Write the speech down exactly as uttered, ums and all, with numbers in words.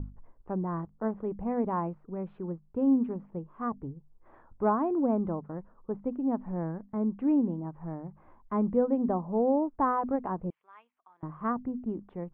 from that earthly paradise where she was dangerously happy, Brian Wendover was thinking of her and dreaming of her and building the whole fabric of his life on a happy future